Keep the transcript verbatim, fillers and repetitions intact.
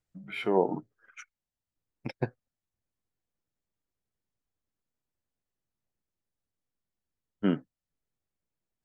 Bir şey oldu. Hı.